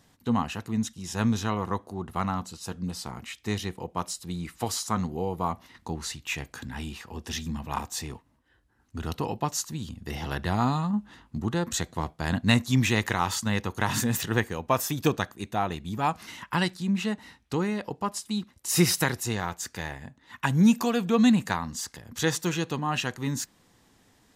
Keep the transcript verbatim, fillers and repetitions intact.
Tomáš Akvinský zemřel roku dvanáct set sedmdesát čtyři v opatství Fossa Nuova, kousíček na jih od Říma v Láciu. Kdo to opatství vyhledá, bude překvapen, ne tím, že je krásné, je to krásné středověké opatství, to tak v Itálii bývá, ale tím, že to je opatství cisterciácké a nikoliv dominikánské, přestože Tomáš Akvinský